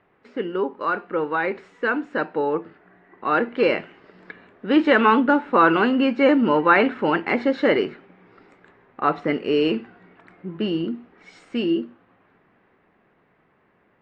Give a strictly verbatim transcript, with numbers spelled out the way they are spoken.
look or provide some support or care. Which among the following is a mobile phone accessory? Option A, B, C.